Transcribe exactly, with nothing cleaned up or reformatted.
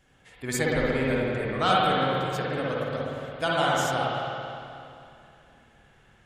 Deve sempre avvenire all'interno. Un'altra notizia appena battuta dall'ANSA.